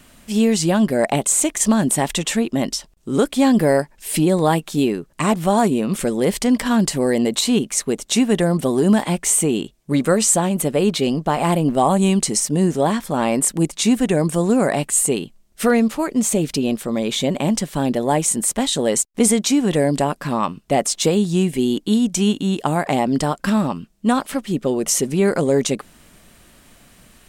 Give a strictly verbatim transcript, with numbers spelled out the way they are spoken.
Years younger at six months after treatment. Look younger, feel like you. Add volume for lift and contour in the cheeks with Juvederm Voluma X C. Reverse signs of aging by adding volume to smooth laugh lines with Juvederm Volure X C. For important safety information and to find a licensed specialist, visit Juvederm dot com. That's J U V E D E R M dot com. Not for people with severe allergic